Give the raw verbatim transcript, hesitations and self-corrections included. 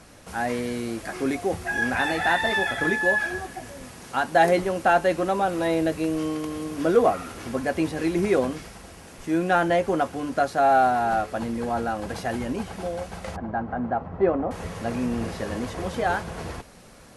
ay Katoliko. Yung nanay tatay ko Katoliko. At dahil yung tatay ko naman ay naging maluwag pagdating sa relihiyon, so yung nanay ko napunta sa paniniwalang Resalianismo. Tandang-tanda yun, no? Naging Resalianismo siya.